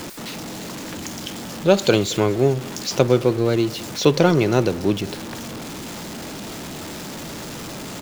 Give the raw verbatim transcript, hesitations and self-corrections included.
Завтра не смогу с тобой поговорить. С утра мне надо будет.